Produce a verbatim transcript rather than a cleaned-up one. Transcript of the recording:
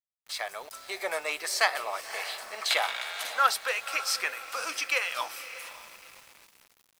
channel, you're going to need a satellite dish, ain't ya? Nice bit of kit, Skinny, but who'd you get it off?